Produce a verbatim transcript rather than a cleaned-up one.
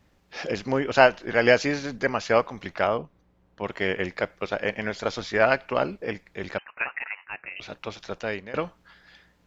Es muy, o sea, en realidad sí es demasiado complicado porque el, cap- o sea, en, en nuestra sociedad actual el, el capital, o sea, todo se trata de dinero